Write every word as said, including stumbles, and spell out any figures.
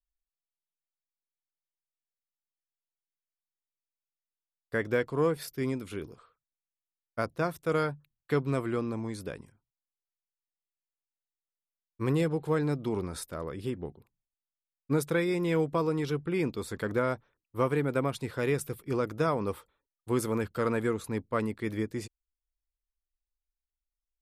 Когда кровь стынет в жилах. От автора к обновленному изданию. Мне буквально дурно стало, ей-богу. Настроение упало ниже плинтуса, когда во время домашних арестов и локдаунов, вызванных коронавирусной паникой две тысячи